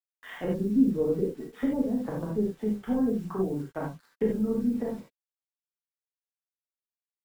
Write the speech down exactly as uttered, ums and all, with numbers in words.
È ridicolo, se, se lei entra una percentuale di colpa per non risalire